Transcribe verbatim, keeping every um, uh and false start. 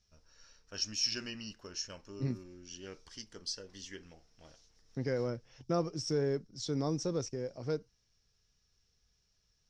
Enfin, je m'y suis jamais mis, quoi. Je suis un peu, Hmm. euh, j'ai appris comme ça visuellement. Ouais. Ok, ouais. Non, c'est, je te demande ça parce que, en fait,